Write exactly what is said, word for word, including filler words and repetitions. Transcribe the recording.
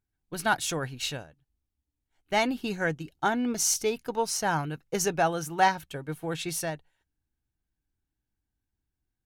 was not sure he should. Then he heard the unmistakable sound of Isabella's laughter before she said,